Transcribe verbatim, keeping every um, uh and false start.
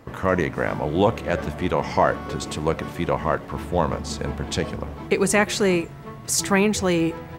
Cardiogram, a look at the fetal heart, just to look at fetal heart performance in particular. It was actually strangely